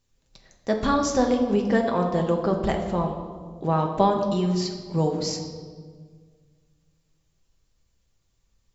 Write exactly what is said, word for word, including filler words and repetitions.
The pound sterling weakened on the local platform, while bond yields rose.